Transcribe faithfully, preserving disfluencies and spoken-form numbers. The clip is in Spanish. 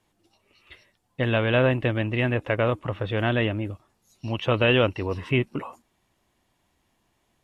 En la velada intervendrían destacados profesionales y amigos, muchos de ellos antiguos discípulos.